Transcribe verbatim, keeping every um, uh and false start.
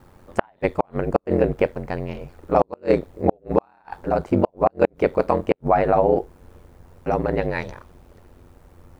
จ่ายไปก่อนมันก็เป็นเงินเก็บเหมือนกันไงเราก็เลยงงว่าเราที่บอกว่าเงินเก็บก็ต้องเก็บไว้แล้วแล้วมันยังไงอ่ะ